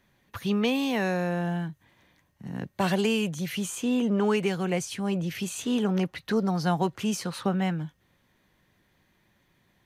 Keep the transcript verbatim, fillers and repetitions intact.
Primer, euh, euh, parler est difficile, nouer des relations est difficile, on est plutôt dans un repli sur soi-même.